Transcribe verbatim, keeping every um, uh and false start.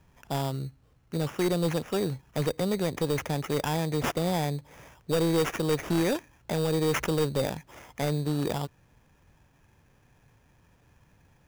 Um, you know, freedom isn't free. As an immigrant to this country, I understand what it is to live here and what it is to live there. And the um,